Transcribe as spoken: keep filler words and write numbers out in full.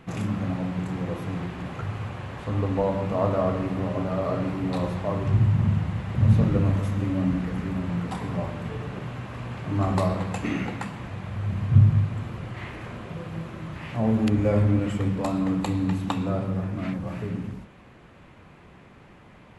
सल्लल्लाहु तआला अलैहि व अला आलिहि व अस्हाबिहि व सल्लम तस्लीमन कसीरन कसीरा। अम्मा बाद, अऊज़ु बिल्लाहि मिनश शैतानिर रजीम। बिस्मिल्लाहिर रहमानिर रहीम।